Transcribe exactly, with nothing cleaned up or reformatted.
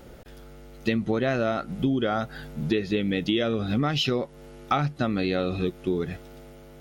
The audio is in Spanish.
Temporada dura desde mediados de mayo hasta mediados de octubre.